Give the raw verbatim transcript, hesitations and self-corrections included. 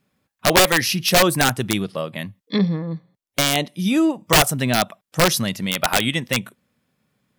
However, she chose not to be with Logan. Mm-hmm. And you brought something up personally to me about how you didn't think